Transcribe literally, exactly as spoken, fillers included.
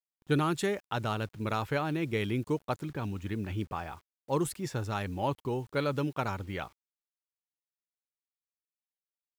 چنانچہ عدالت مرافعہ نے گیلنگ کو قتل کا مجرم نہیں پایا اور اس کی سزائے موت کو کالعدم قرار دیا۔